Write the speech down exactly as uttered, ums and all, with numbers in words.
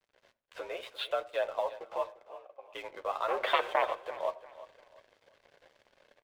Zunächst stand hier ein Außenposten gegenüber Angriffen auf dem Ort.